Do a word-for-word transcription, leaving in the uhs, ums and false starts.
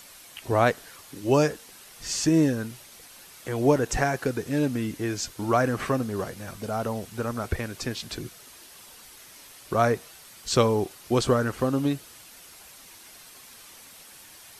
right? What sin and what attack of the enemy is right in front of me right now that I don't, that I'm not paying attention to, right? So what's right in front of me?